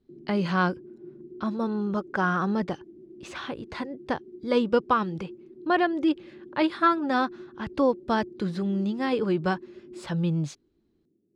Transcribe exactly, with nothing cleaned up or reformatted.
ꯑꯩꯍꯥꯛ ꯑꯃꯝꯕ ꯀꯥ ꯑꯃꯗ ꯏꯁꯥ ꯏꯊꯟꯇ ꯂꯩꯕ ꯄꯥꯝꯗꯦ, ꯃꯔꯝꯗꯤ ꯑꯩꯍꯥꯛꯅ ꯑꯇꯣꯞꯄ ꯇꯨꯖꯨꯡꯅꯤꯡꯉꯥꯏ ꯑꯣꯏꯕ ꯁꯃꯤꯟꯁꯤꯡ